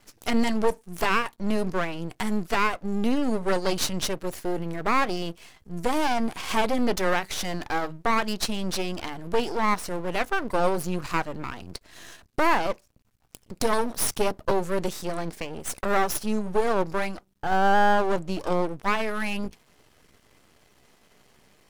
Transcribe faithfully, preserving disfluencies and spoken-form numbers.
And then with that new brain and that new relationship with food in your body, then head in the direction of body changing and weight loss or whatever goals you have in mind. But don't skip over the healing phase, or else you will bring all of the old wiring